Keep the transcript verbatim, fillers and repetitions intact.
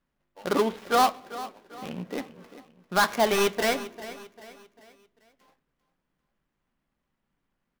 russo, vacca lepre,